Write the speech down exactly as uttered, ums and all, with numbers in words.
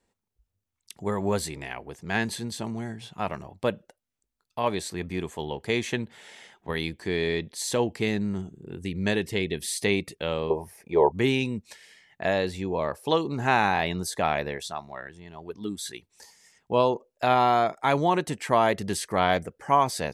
Where was he now? With Manson somewheres? I don't know. But obviously a beautiful location where you could soak in the meditative state of your being as you are floating high in the sky there somewheres, you know, with Lucy. Well, uh, I wanted to try to describe the process